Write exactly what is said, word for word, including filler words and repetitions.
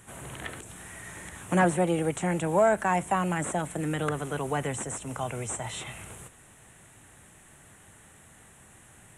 When I was ready to return to work, I found myself in the middle of a little weather system called a recession.